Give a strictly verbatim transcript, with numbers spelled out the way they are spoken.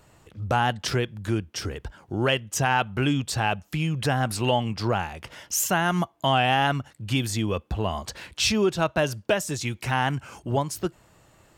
Bad trip, good trip. Red tab, blue tab, few dabs, long drag. Sam I Am gives you a plant. Chew it up as best as you can once the